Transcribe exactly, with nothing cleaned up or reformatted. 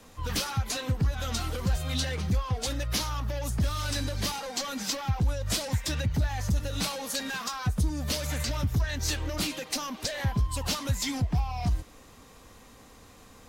The vibes and the rhythm, the rest we let go. When the convo's done and the bottle runs dry, we'll toast to the clash, to the lows and the highs. Two voices, one friendship, no need to compare. So come as you are.